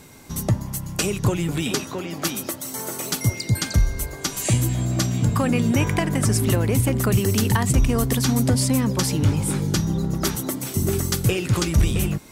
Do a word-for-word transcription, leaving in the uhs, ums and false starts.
El colibrí. El colibrí. Con el néctar de sus flores, el colibrí hace que otros mundos sean posibles. El colibrí.